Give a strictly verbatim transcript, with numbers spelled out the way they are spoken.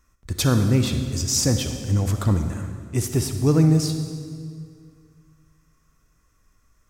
Determination is essential in overcoming them. It's this willingness